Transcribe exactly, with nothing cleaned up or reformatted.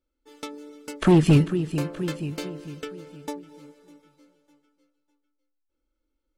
Preview, preview, preview, preview, preview.